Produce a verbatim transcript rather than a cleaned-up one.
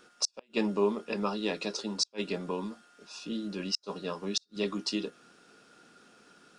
Zwijgenboom est marié à Catherine Zwijgenboom, fille de l'historien russe Yagutil.